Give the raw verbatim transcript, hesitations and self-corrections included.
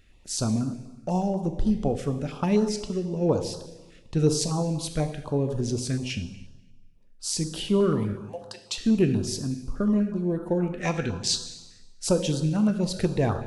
summon all the people from the highest to the lowest to the solemn spectacle of his ascension, securing multitudinous and permanently recorded evidence such as none of us could doubt.